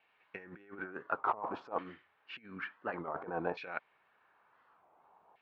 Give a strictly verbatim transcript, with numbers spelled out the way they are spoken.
and be able to accomplish something huge like knocking down that shot.